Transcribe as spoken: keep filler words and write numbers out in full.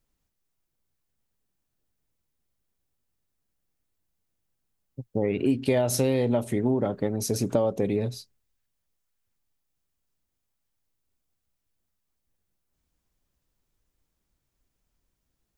Ok, ¿y qué hace la figura que necesita baterías?